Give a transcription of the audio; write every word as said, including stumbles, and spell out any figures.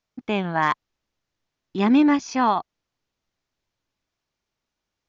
点はやめましょう。